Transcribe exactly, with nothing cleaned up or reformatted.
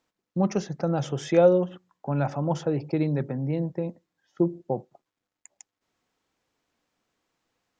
Muchos están asociados con la famosa disquera independiente Sub Pop.